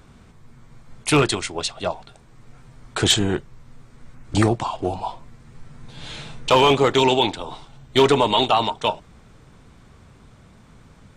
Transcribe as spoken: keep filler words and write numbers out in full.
这就是我想要的。可是，你有把握吗？张关克丢了瓮城，又这么盲打莽撞，